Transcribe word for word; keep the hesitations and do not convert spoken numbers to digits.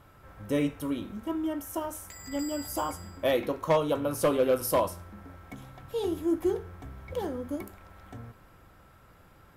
Day three. Yum yum sauce. Yum yum sauce. Hey, don't call yum yum so yo yo the sauce. Hey, Hugo. Hello, Hugo.